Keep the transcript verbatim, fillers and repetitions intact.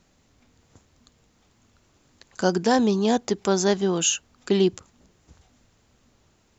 когда меня ты позовешь клип